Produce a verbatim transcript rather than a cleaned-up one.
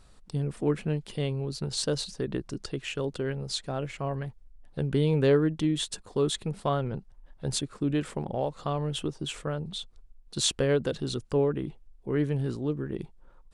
The unfortunate king was necessitated to take shelter in the Scottish army, and being there reduced to close confinement and secluded from all commerce with his friends, despaired that his authority, or even his liberty,